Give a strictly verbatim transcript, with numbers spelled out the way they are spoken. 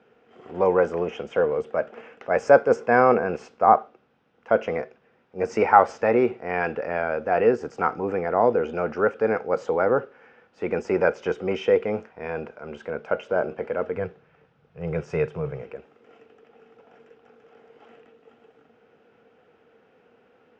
low resolution servos. But if I set this down and stop touching it, you can see how steady and uh, that is. It's not moving at all. There's no drift in it whatsoever. So you can see that's just me shaking, and I'm just going to touch that and pick it up again, and you can see it's moving again.